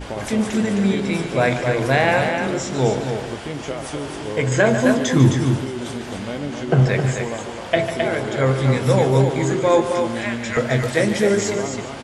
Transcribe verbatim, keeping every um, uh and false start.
Into the meeting like a lamb to the slaughter. Example two. Context. A character in a novel is about to enter a dangerous